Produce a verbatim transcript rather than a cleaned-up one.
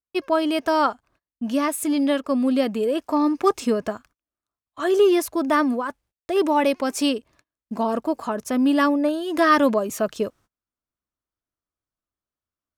पहिले त ग्यास सिलिन्डरको मूल्य धेरै कम पो थियो त। अहिले यसको दाम ह्वात्तै बढेपछि घरको खर्च मिलाउनै गाह्रो भइसक्यो।